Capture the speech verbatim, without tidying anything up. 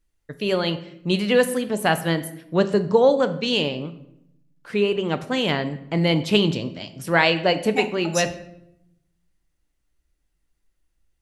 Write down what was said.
you're feeling, need to do a sleep assessments with the goal of being creating a plan and then changing things, right? Like typically with